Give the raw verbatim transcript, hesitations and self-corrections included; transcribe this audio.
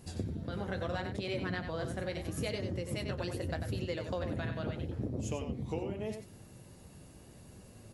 ¿Podemos recordar quiénes van a poder ser beneficiarios de este centro? ¿Cuál es el perfil de los jóvenes que van a poder venir? Son jóvenes